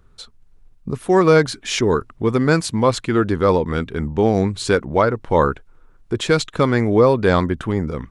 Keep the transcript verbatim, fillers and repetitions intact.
The forelegs short, with immense muscular development and bone set wide apart, the chest coming well down between them.